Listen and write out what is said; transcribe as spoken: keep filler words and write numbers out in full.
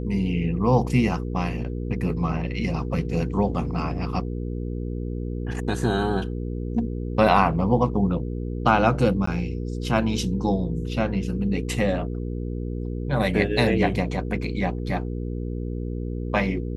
มีโรคที่อยากไปไปเกิดมาอยากไปเกิดโรคแบบไหนนะครับอ่าฮะเคยอ่านไหมาพวกการ์ตูนแบบตายแล้วเกิดใหม่ชาตินี้ฉันโกงชาตินี้ฉันเป็นเด็กเทพอะไรเคเงี้ยเอออยากอยากอยากไปอยากอยากไป